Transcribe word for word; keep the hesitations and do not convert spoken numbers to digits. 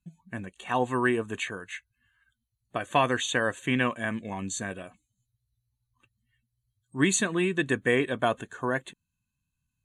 and the Calvary of the Church by Father Serafino M. Lanzetta. Recently, the debate about the correct